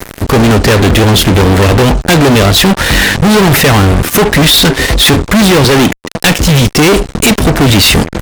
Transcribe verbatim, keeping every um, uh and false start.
communautaire de Durance-Luberon-Verdon agglomération, nous allons faire un focus sur plusieurs activités et propositions.